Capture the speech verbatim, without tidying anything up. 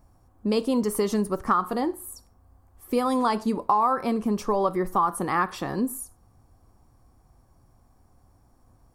making decisions with confidence, feeling like you are in control of your thoughts and actions,